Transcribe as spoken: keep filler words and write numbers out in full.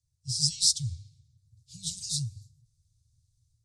This is Easter. He's risen.